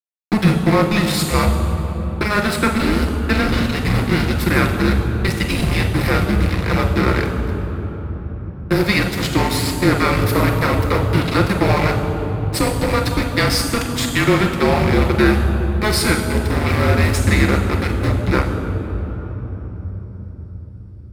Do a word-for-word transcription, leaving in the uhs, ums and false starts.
Magiska. När det ska bli det lämpliga budet för äldre finns det inget behändigt att göra. Det vet förstås även fabrikanten av bilar till barnen som kommer att skicka störtskur och reklam över dig när sökmotorerna är registrerat på den bilen.